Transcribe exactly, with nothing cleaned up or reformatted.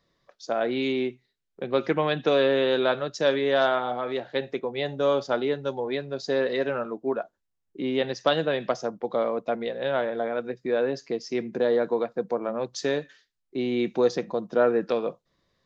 O sea, ahí en cualquier momento de la noche había, había gente comiendo, saliendo, moviéndose, era una locura. Y en España también pasa un poco también, ¿eh? En las grandes ciudades, que siempre hay algo que hacer por la noche y puedes encontrar de todo.